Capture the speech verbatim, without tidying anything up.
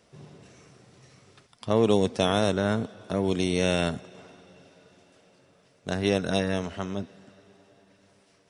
قوله تعالى أولياء، ما هي الآية يا محمد؟